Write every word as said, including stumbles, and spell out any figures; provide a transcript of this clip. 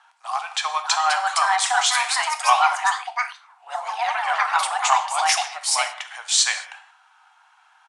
Not until a time comes for saying goodbye. Will we ever know how much we would like to have said?